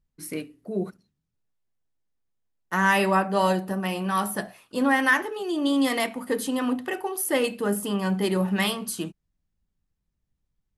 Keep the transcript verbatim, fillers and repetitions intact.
Você curte? Ah, eu adoro também, nossa. E não é nada menininha, né? Porque eu tinha muito preconceito, assim, anteriormente.